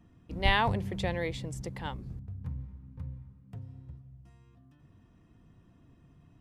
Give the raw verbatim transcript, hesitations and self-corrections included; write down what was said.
now and for generations to come.